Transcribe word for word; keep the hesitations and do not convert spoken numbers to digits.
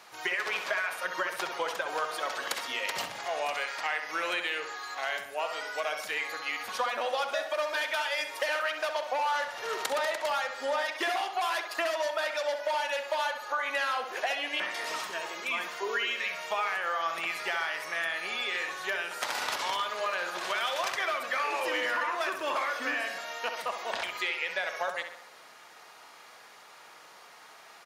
Very fast, aggressive push that works out for U T A. I love it. I really do. I'm loving what I'm seeing from you. Try and hold on to this, but Omega is tearing them apart. Play by play, kill by kill. Omega will find it five three now. And you need... He's breathing fire on these guys, man. He is just on one as well. Look at him go here. He lets Cartman. U T A in that apartment.